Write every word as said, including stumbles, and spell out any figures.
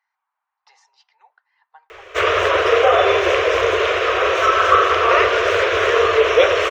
Das ist nicht genug. Man kann